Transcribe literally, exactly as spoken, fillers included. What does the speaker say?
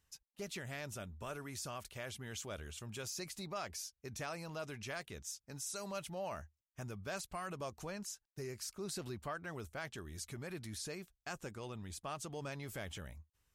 Get your hands on buttery soft cashmere sweaters from just sixty bucks, Italian leather jackets, and so much more. And the best part about Quince, they exclusively partner with factories committed to safe, ethical, and responsible manufacturing.